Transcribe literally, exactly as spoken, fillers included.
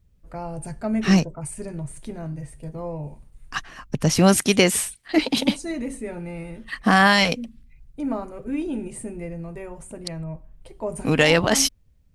とか雑貨巡はい。りとかするの好きなんですけど、私も好きです。楽しいですよね。はい。今、あの、ウィーンに住んでるので、オーストリアの、結構雑貨屋さん、羨ましい。